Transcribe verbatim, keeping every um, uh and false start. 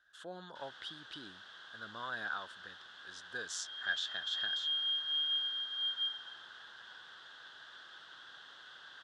Form of P P in the Maya alphabet is this hash hash hash.